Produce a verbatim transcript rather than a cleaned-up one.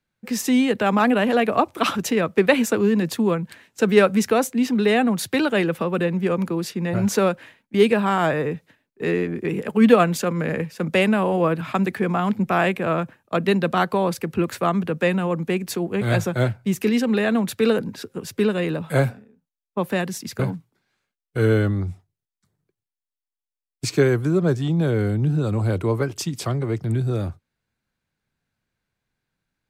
Jeg kan sige, at der er mange, der heller ikke er opdraget til at bevæge sig ude i naturen. Så vi, er, vi skal også ligesom lære nogle spilleregler for, hvordan vi omgås hinanden, ja. Så vi ikke har øh, øh, rytteren, som, øh, som bander over ham, der kører mountainbike, og, og den, der bare går og skal plukke svampe, der bander over dem begge to. Ikke? Ja, altså, ja. Vi skal ligesom lære nogle spille, spilleregler ja. for at færdes i skoven. Ja. Øhm. Vi skal videre med dine øh, nyheder nu her. Du har valgt ti tankevækkende nyheder.